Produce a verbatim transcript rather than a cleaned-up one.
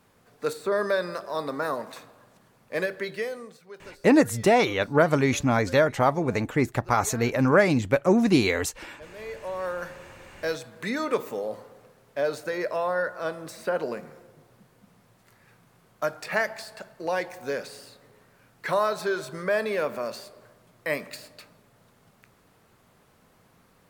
The Sermon on the Mount. And it begins with the... In its day, it revolutionised air travel with increased capacity and range, but over the years... And they are as beautiful as they are unsettling. A text like this causes many of us angst.